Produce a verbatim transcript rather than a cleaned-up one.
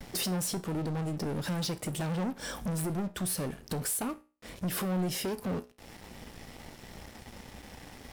financier pour lui demander de réinjecter de l'argent, on se débrouille tout seul. Donc ça, il faut en effet qu'on